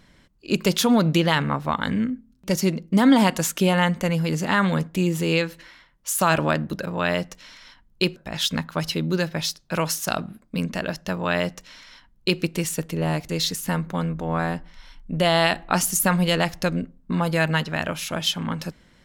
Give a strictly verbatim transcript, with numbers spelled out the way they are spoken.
Itt egy csomó dilemma van. Tehát, hogy nem lehet azt kijelenteni, hogy az elmúlt tíz év szar volt, Buda volt, épp Pestnek, vagy hogy Budapest rosszabb, mint előtte volt, építészetileg, és szempontból, de azt hiszem, hogy a legtöbb magyar nagyvárosról sem mondhat.